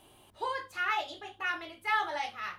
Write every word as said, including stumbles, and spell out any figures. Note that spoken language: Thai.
พูดช้าอย่างนี้ไปตามเมเนเจอร์มาเลยค่ะ